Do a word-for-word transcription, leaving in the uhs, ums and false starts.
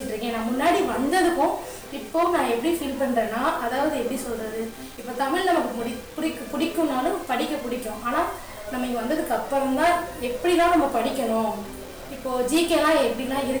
இருக்கேன். நான் முன்னாடி வந்ததுக்கும் இப்போ நான் எப்படி ஃபீல் பண்ணுறேன்னா, அதாவது எப்படி சொல்கிறது, இப்போ தமிழ் நமக்கு பிடி பிடிக்க பிடிக்கும்னாலும் படிக்க பிடிக்கும். ஆனால் நம்ம இங்கே வந்ததுக்கு அப்புறம் தான் எப்படிலாம் நம்ம படிக்கணும், இப்போது ஜிகேலாம் எப்படிலாம் இருக்கு